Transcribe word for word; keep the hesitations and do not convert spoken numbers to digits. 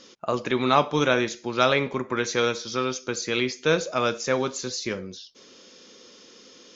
El Tribunal podrà disposar la incorporació d'assessors especialistes a les seues sessions.